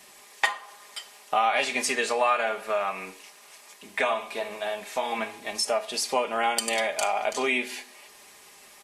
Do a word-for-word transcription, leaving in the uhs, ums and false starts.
Uh, as you can see, there's a lot of um, gunk and, and foam and, and stuff just floating around in there. Uh, I believe